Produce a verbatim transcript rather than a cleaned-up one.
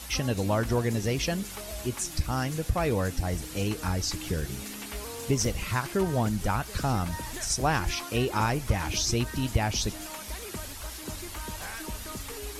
at a large organization, it's time to prioritize A I security. Visit hackerone.com slash AI dash safety dash security.